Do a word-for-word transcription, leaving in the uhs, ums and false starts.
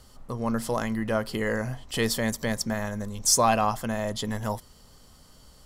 the wonderful angry duck here, chase Vance Bance man, and then you slide off an edge, and then he'll